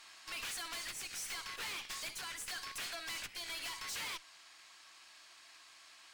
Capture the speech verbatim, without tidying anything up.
Make some of the chicks step back. They try to step to the max, then they got trapped.